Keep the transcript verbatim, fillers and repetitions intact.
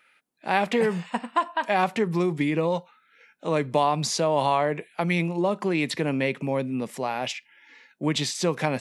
After after Blue Beetle like bombs so hard. I mean, luckily it's going to make more than The Flash, which is still kind of